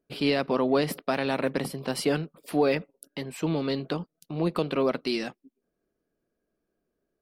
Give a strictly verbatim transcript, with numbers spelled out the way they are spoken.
Elegida por West para la representación fue, en su momento, muy controvertida.